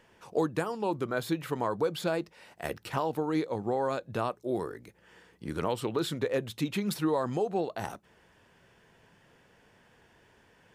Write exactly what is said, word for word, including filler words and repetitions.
or download the message from our website at calvary aurora dot org. You can also listen to Ed's teachings through our mobile app.